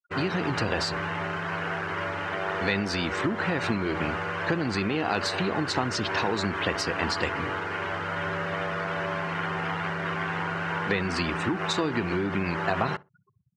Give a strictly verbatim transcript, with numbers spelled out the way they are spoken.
Ihre Interessen. Wenn Sie Flughäfen mögen, können Sie mehr als vierundzwanzigtausend Plätze entdecken. Wenn Sie Flugzeuge mögen, erwarten